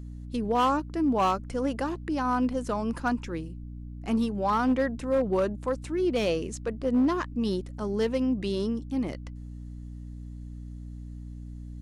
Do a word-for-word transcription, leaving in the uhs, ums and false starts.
He walked and walked till he got beyond his own country, and he wandered through a wood for three days, but did not meet a living being in it.